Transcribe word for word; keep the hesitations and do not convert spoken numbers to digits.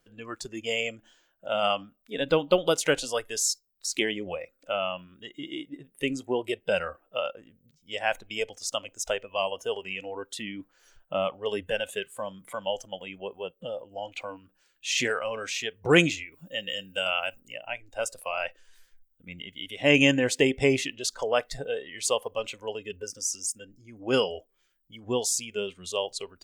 newer to the game, um, you know, don't don't let stretches like this scare you away. Um, it, it, things will get better. Uh, you have to be able to stomach this type of volatility in order to uh, really benefit from from ultimately what what uh, long term share ownership brings you. And and uh, yeah, I can testify. I mean, if, if you hang in there, stay patient, just collect uh, yourself a bunch of really good businesses, then you will you will see those results over